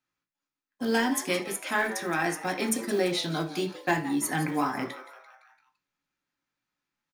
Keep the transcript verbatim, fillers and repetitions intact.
The landscape is characterized by intercalation of deep valleys and wide.